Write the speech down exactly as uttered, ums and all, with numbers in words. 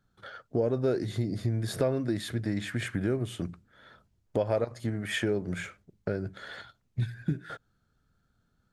Bu arada Hi- Hindistan'ın da ismi değişmiş biliyor musun? Baharat gibi bir şey olmuş. Yani